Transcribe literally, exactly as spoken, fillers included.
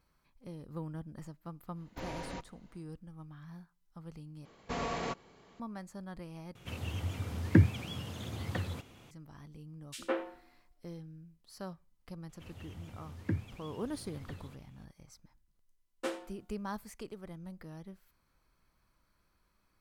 øh, vågner den? Altså, hvor, hvor, hvad er symptombyrden, og hvor meget, og hvor længe? Må man så, når det er, at ligesom varer længe nok, øhm, så kan man så begynde at prøve at undersøge, om det kunne være noget astma. Det, det er meget forskelligt, hvordan man gør det.